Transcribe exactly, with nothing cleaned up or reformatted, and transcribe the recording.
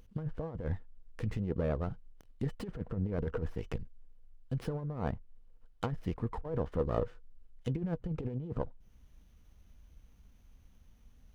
"My father," continued Layelah, "is different from the other Kosekin, and so am I. I seek requital for love, and do not think it an evil."